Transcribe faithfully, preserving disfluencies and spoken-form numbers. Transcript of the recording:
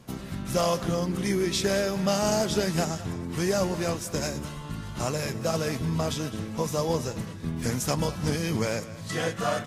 Zaokrągliły się marzenia, wyjałowiał step, ale dalej marzy o załodze ten samotny łeb. Gdzie ta